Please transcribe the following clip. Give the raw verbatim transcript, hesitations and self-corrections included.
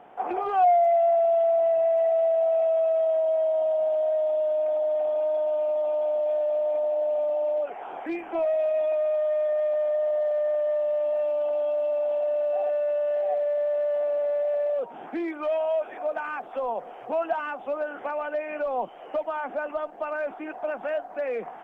Golazo del Sabalero. Tomás Galván para decir presente.